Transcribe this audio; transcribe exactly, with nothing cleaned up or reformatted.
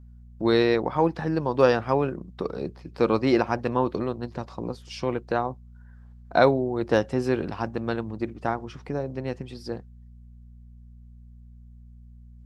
و- وحاول تحل الموضوع، يعني حاول ت- تراضيه لحد ما، وتقول له ان انت هتخلص الشغل بتاعه، او تعتذر لحد ما للمدير بتاعك، وشوف كده الدنيا هتمشي ازاي.